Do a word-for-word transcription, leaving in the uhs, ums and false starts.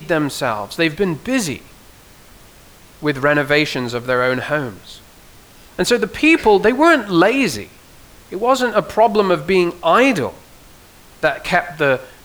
themselves. They've been busy with renovations of their own homes. And so the people, they weren't lazy. It wasn't a problem of being idle that kept the